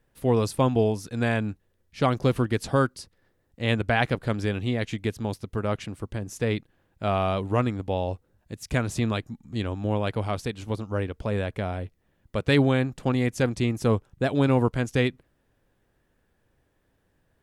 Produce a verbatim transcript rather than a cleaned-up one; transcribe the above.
for those fumbles. And then Sean Clifford gets hurt, and the backup comes in, and he actually gets most of the production for Penn State uh, running the ball. It's kind of seemed like, you know, more like Ohio State just wasn't ready to play that guy. But they win twenty-eight seventeen, so that win over Penn State,